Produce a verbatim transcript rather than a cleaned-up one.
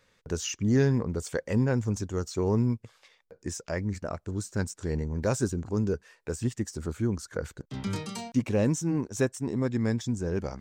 Das Spielen und das Verändern von Situationen ist eigentlich eine Art Bewusstseinstraining. Und das ist im Grunde das Wichtigste für Führungskräfte. Die Grenzen setzen immer die Menschen selber.